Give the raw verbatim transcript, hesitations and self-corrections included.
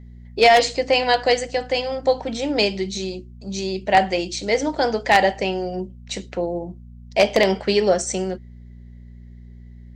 E eu acho que tem uma coisa que eu tenho um pouco de medo de, de ir pra date. Mesmo quando o cara tem, tipo, é tranquilo, assim, no